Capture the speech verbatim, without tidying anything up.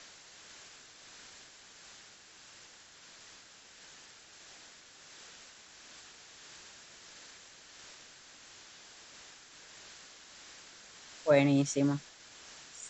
Buenísimo.